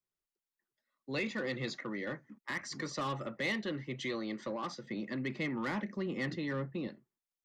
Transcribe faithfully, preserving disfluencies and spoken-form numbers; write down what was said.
Later in his career, Aksakov abandoned Hegelian philosophy and became radically anti-European.